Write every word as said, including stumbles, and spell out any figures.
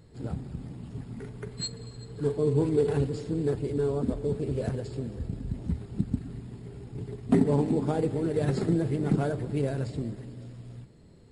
لا، نقول هم من أهل السنة فيما وافقوا فيه أهل السنة، وهم مخالفون لأهل السنة فيما خالفوا فيه أهل السنة.